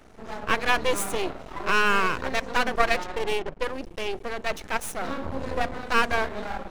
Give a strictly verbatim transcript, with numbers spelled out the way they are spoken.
Agradecer a, a deputada Gorete Pereira pelo empenho, pela dedicação, a deputada